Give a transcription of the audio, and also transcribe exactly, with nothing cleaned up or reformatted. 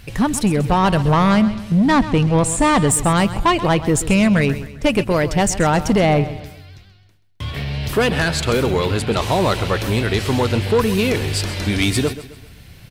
It comes to your bottom line, nothing will satisfy quite like this Camry. Take it for a test drive today. Fred Haas Toyota World has been a hallmark of our community for more than forty years. We're easy to